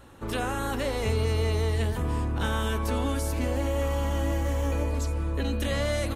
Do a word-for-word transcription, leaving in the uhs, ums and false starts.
Otra vez a tus pies entrego.